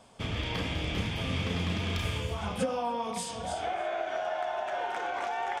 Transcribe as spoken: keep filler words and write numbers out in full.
Dogs.